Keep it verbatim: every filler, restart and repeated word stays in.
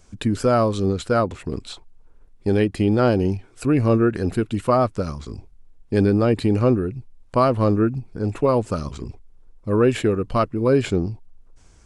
two thousand establishments. In eighteen ninety, three hundred fifty-five thousand, and in nineteen hundred, five hundred twelve thousand, a ratio to population